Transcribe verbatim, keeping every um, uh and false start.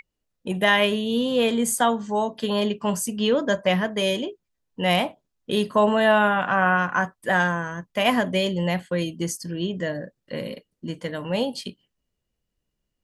E daí ele salvou quem ele conseguiu da terra dele, né? E como a, a, a, a terra dele, né, foi destruída, é, literalmente,